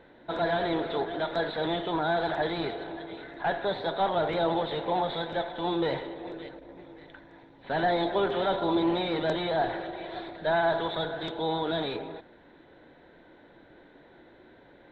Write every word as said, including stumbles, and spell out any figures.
لقد علمت لقد سمعتم هذا الحديث حتى استقر في أنفسكم وصدقتم به، فلئن قلت لكم إني بريئة لا تصدقونني.